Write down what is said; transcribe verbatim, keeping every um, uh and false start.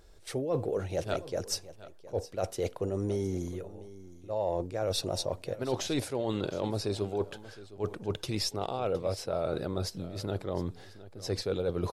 frågor helt ja. enkelt. Kopplat till ekonomi och lagar och sådana saker. Men också ifrån, om man säger så, vårt, vårt, vårt kristna arv. Alltså, jag måste, vi snackar om den sexuella revolutionen.